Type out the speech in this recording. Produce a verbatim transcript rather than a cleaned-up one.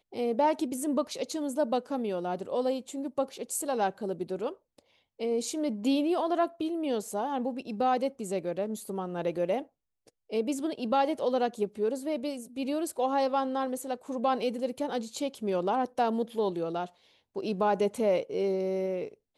E, belki bizim bakış açımızla bakamıyorlardır. Olayı çünkü bakış açısıyla alakalı bir durum. E, şimdi dini olarak bilmiyorsa, yani bu bir ibadet bize göre, Müslümanlara göre. E, biz bunu ibadet olarak yapıyoruz ve biz biliyoruz ki o hayvanlar mesela kurban edilirken acı çekmiyorlar, hatta mutlu oluyorlar bu ibadete